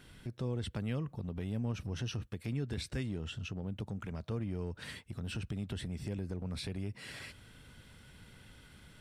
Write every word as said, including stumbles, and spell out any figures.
El sector español, cuando veíamos pues esos pequeños destellos en su momento con Crematorio y con esos pinitos iniciales de alguna serie,